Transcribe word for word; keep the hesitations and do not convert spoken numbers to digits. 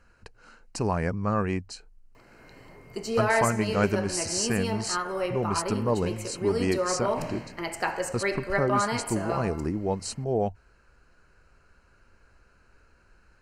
till I am married. The G R is made with a magnesium alloy body, which makes it really durable, and it's got this great grip on it. Mister Wiley once more.